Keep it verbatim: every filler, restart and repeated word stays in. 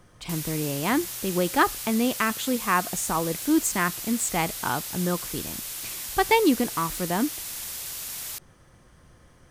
ten thirty a.m., they wake up and they actually have a solid food snack instead of a milk feeding. But then you can offer them